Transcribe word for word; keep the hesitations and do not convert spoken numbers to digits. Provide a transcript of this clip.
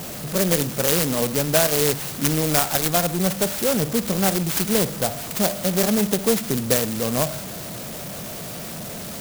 di prendere il treno, di andare in una, arrivare ad una stazione e poi tornare in bicicletta. Cioè è veramente questo il bello, no?